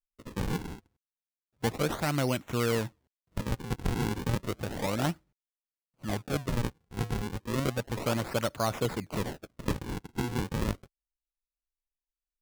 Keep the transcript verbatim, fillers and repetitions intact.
The first time I went through the persona, and I did the, the persona setup process, it just